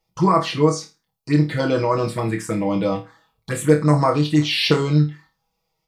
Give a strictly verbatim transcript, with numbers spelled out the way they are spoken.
Tourabschluss in Köln, neunundzwanzigster neunter Das wird nochmal richtig schön.